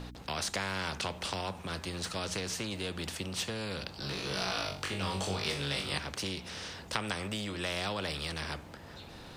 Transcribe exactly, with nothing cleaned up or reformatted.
ออสการ์ท็อปท็อปมาร์ตินสกอร์เซซีเดวิดฟินเชอร์หรือพี่น้องโคเอนอะไรเงี้ยครับที่ทำหนังดีอยู่แล้วอะไรเงี้ยนะครับ